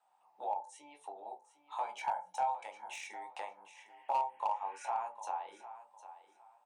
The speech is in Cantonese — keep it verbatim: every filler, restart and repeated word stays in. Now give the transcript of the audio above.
黃師傅去長洲警署徑幫個後生仔